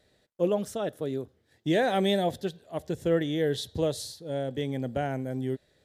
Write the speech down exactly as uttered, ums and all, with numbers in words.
alongside for you? Yeah, I mean, after after thirty years plus uh, being in a band, and you're